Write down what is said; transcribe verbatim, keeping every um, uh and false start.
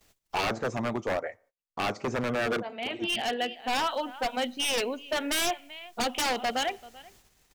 आज का समय कुछ और है। आज के समय में अगर समय भी अलग था, और समझिए उस समय क्या होता था ना,